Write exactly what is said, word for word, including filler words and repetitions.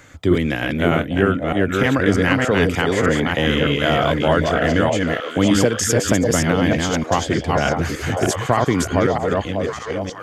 doing that. Uh, your your camera is naturally capturing a, uh, a larger image. When you set it to six by nine, it's just cropping to that. It's cropping part of the image.